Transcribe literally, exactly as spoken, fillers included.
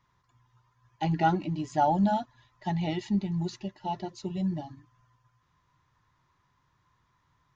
Ein Gang in die Sauna kann helfen, den Muskelkater zu lindern.